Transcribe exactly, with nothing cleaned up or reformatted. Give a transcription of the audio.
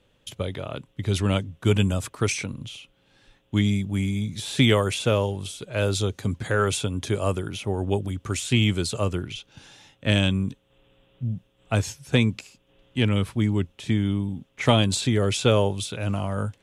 by God because we're not good enough Christians. We we see ourselves as a comparison to others or what we perceive as others. And I think, you know, if we were to try and see ourselves and our